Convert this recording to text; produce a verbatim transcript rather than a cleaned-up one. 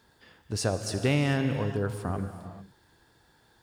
the South Sudan, or they're from